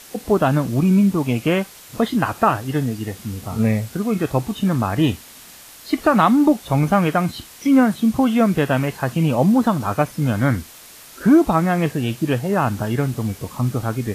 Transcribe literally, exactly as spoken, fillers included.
꽃보다는 우리 민족에게 훨씬 낫다 이런 얘기를 했습니다. 네. 그리고 이제 덧붙이는 말이 십사 남북 정상회담 십 주년 심포지엄 대담에 자신이 업무상 나갔으면은 그 방향에서 얘기를 해야 한다 이런 점을 또 강조하기도